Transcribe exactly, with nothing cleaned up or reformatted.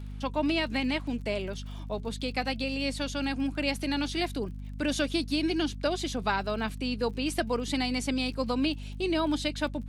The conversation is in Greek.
νοσοκομεία δεν έχουν τέλος, όπως και οι καταγγελίες όσων έχουν χρειαστεί να νοσηλευτούν. Προσοχή, κίνδυνος πτώσης οβάδων. Αυτή η ειδοποίηση θα μπορούσε να είναι σε μια οικοδομή, είναι όμως έξω από